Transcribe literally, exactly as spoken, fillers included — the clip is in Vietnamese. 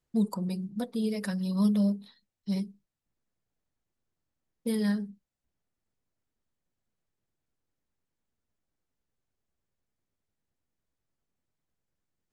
Mood của mình mất đi lại càng nhiều hơn thôi. Đấy, nên là